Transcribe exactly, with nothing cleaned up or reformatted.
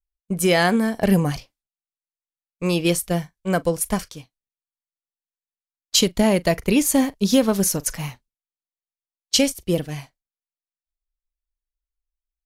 Диана Рымарь. Невеста на полставки. Читает актриса Ева Высоцкая. Часть первая.